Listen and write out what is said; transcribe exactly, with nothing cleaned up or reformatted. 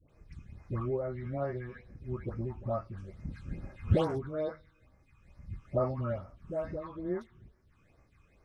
So we are united with the Blue Continent. So with that, I want to thank all of you.